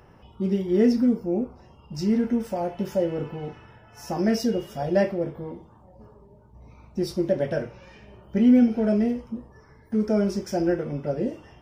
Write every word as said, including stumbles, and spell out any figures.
ఇది age group zero to forty five వరకు, సమ్మెస్డ్ five lakh వరకు తీసుకుంటే బెటర్. ప్రీమియం కూడా టూ థౌజండ్ సిక్స్ హండ్రెడ్ ఉంటుంది.